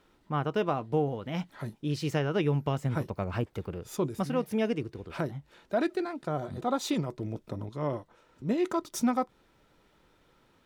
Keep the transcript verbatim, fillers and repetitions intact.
まあ、例えば某ね、はい、イーシー サイドだと よんパーセント とかが入ってくる、はい、そうですね。まあ、それを積み上げていくってことですね、はい、あれってなんか新しいなと思ったのが、メーカーとつながって